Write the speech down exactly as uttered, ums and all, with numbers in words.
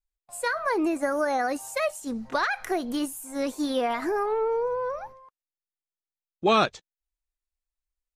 Someone is a little sussy bucket here, hmm? What?